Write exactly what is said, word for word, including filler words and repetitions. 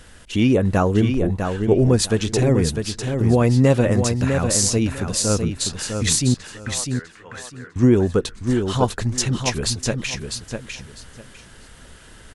Ji and Dalrymple were almost vegetarians, and why I never entered the house save for the servants. You seemed, you seemed real, but half contemptuous and affectionate.